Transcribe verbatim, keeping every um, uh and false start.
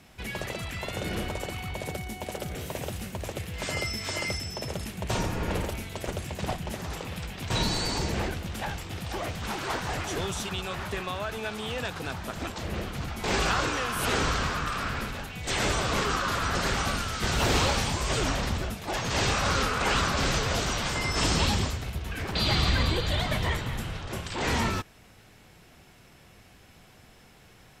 調子に乗って周りが見えなくなったか。断念せよ。